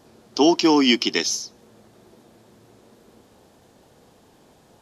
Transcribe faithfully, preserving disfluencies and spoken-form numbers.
東京行きです。